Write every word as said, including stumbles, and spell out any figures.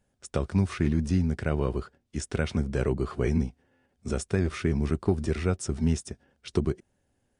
столкнувшие людей на кровавых и страшных дорогах войны, заставившие мужиков держаться вместе, чтобы